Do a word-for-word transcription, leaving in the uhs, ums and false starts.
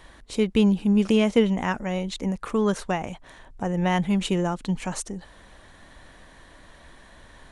She had been humiliated and outraged in the cruelest way by the man whom she loved and trusted.